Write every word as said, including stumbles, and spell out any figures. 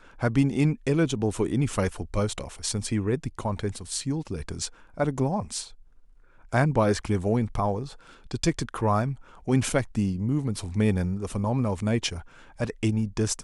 have been ineligible for any faithful post office since he read the contents of sealed letters at a glance, and by his clairvoyant powers detected crime, or in fact the movements of men and the phenomena of nature, at any distance.